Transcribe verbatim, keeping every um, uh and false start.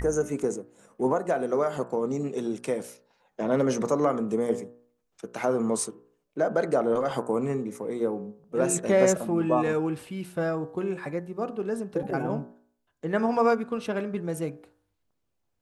كذا في كذا، وبرجع للوائح وقوانين الكاف. يعني انا مش بطلع من دماغي في الاتحاد المصري، لا برجع للوائح وقوانين الفوقيه وبسال الكاف بسال من وال... بعض. والفيفا وكل الحاجات دي برضو لازم ترجع لهم. انما هما بقى بيكونوا شغالين بالمزاج.